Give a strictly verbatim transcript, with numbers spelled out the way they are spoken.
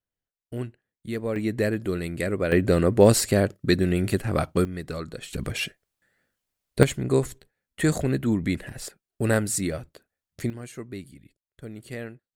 اون یه بار یه در دولنگر رو برای دانا باز کرد بدون اینکه توقع مدال داشته باشه. داشت میگفت توی خونه دوربین هست، اونم زیاد. فیلماش رو بگیرید. تونی کرن